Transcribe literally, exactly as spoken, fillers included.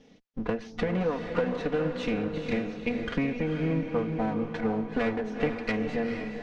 The study of cultural change is increasingly performed through linguistic engines.